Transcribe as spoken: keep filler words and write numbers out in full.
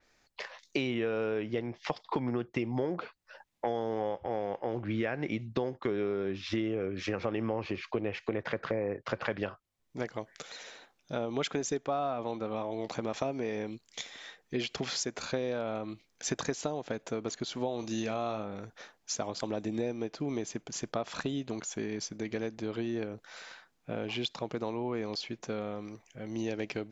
Et il euh, y a une forte communauté Hmong en, en, en Guyane, et donc euh, j'ai, j'ai, j'en ai mangé, je connais, je connais très très très très bien. D'accord. Euh, moi, je connaissais pas avant d'avoir rencontré ma femme et, et je trouve que c'est très, euh, c'est très sain en fait, parce que souvent on dit ah euh, ça ressemble à des nems et tout, mais c'est c'est pas frit, donc c'est c'est des galettes de riz euh, euh, juste trempées dans l'eau et ensuite euh, euh, mis avec euh,